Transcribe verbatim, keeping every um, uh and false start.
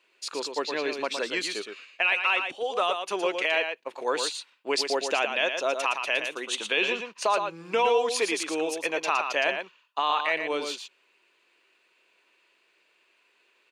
school sports nearly as much as I used to. And I, I pulled up to look at, of course, WisSports dot net, uh, top tens for each division. Saw no city schools in the top ten, uh, and was